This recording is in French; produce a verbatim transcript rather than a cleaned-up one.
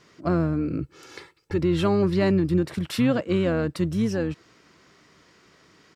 Euh, que des gens viennent d'une autre culture et euh, te disent